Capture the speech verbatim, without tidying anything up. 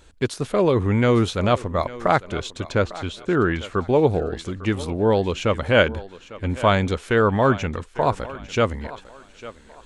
It's the fellow who knows enough about practice to test his theories for blowholes that gives the world a shove ahead and finds a fair margin of profit in shoving it.